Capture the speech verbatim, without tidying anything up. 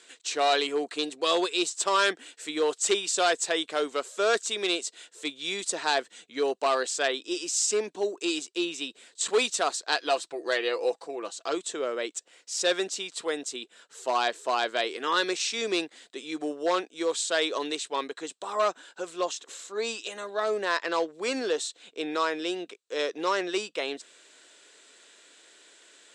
Charlie Hawkins, well, it's time for your Teesside takeover. thirty minutes for you to have your borough say. It is simple, it is easy. Tweet us at Love Sport Radio or call us oh two oh eight, seventy, twenty, five five eight. And I'm assuming that you will want your say on this one because Borough have lost three in a row now and are winless in nine league, uh, nine league games.